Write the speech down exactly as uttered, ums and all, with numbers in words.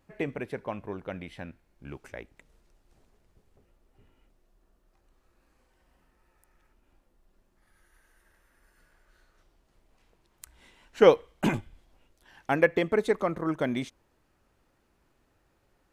temperature control condition look like. So, under temperature control condition,